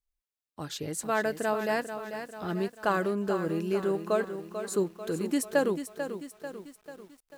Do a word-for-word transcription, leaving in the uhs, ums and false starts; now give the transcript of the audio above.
अशेंच वाडत रावल्यार आमी काडून दवरिल्ली रोकड सोंपतली दिसता रूप.